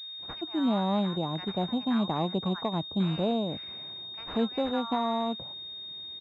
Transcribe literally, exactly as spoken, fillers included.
크면 우리 아기가 세상에 나오게 될 것 같은데 뱃속에서